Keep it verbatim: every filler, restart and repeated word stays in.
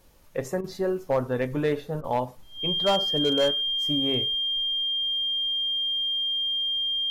essential for the regulation of intracellular C A.